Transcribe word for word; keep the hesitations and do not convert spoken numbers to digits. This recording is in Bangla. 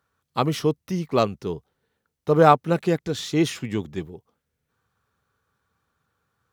আমি সত্যিই ক্লান্ত, তবে আপনাকে একটা শেষ সুযোগ দেব।